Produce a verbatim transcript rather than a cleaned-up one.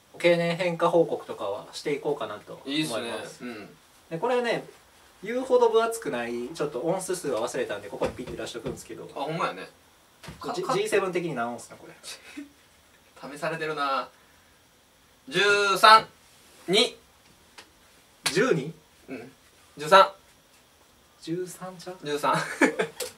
経年変化報告とかはしていこうかなと思います。いいですね。うん、でこれね言うほど分厚くないちょっとオンス数は忘れたんでここにピッて出しとくんですけど。あほんまやね。ジーセブン 的に何オンスかこれ試されてるな。じゅうさん、に じゅうに？ うんじゅうさんじゅうさんちゃう？じゅうさん